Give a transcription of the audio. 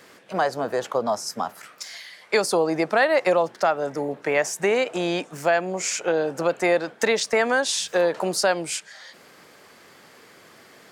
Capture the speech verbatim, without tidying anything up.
E mais uma vez com o nosso semáforo. Eu sou a Lídia Pereira, eurodeputada do P S D, e vamos uh, debater três temas. Uh, começamos...